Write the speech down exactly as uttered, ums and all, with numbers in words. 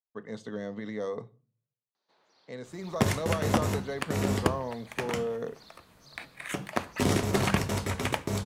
with Instagram video. And it seems like nobody thought that J Prince was wrong for